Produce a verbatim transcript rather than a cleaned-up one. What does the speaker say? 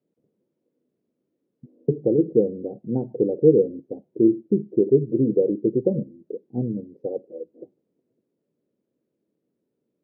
In questa leggenda nacque la credenza che il picchio che grida ripetutamente annuncia la pioggia.